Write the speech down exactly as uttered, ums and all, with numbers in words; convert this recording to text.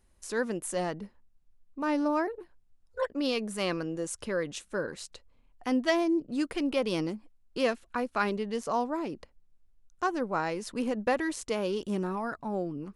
Servant said, "My lord, let me examine this carriage first, and then you can get in if I find it is all right. Otherwise we had better stay in our own."